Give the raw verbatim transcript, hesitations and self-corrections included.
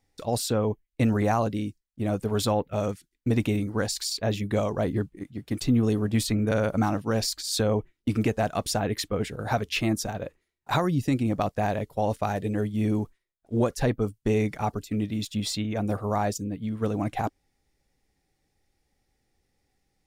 also in reality, you know, the result of mitigating risks as you go, right? You're, you're continually reducing the amount of risks so you can get that upside exposure or have a chance at it. How are you thinking about that at Qualified? And are you, what type of big opportunities do you see on the horizon that you really want to capture?